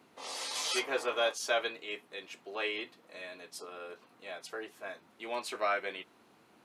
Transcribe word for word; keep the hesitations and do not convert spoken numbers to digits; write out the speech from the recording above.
because of that seven eighths inch blade, and it's a, yeah, it's very thin. You won't survive any